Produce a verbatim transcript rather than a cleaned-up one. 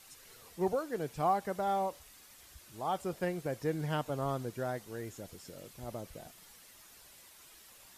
where we're going to talk about lots of things that didn't happen on the Drag Race episode. How about that?